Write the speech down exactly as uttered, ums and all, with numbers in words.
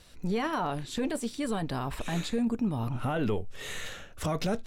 Ja, schön, dass ich hier sein darf. Einen schönen guten Morgen. Hallo. Frau Klatt,